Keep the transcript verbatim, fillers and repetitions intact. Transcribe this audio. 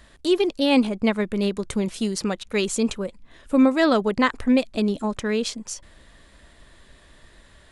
Even Anne had never been able to infuse much grace into it, for Marilla would not permit any alterations.